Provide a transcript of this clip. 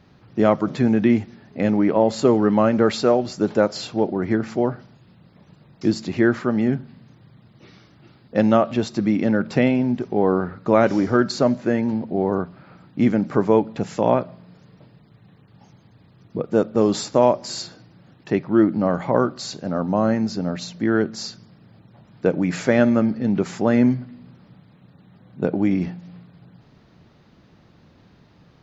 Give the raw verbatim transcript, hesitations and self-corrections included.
the opportunity, and we also remind ourselves that that's what we're here for, is to hear from you, and not just to be entertained or glad we heard something or even provoked to thought, but that those thoughts take root in our hearts and our minds and our spirits, that we fan them into flame, that we